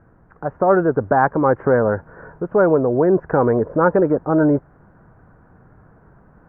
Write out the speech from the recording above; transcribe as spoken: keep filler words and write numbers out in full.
I started at the back of my trailer. This way when the wind's coming, it's not going to get underneath